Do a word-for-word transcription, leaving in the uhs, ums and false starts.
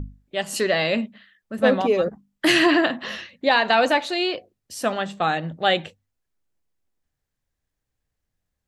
yesterday with so my mom. Cute. Yeah, that was actually so much fun. Like,